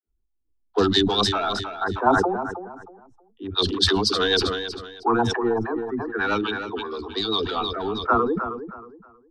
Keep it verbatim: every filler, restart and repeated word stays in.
volvimos a, a casa y nos pusimos a ver una serie de Netflix. Generalmente, como los domingos nos levantamos tarde,